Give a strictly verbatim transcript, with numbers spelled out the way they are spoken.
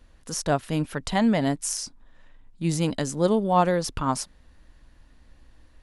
the stuffing for ten minutes, using as little water as possible.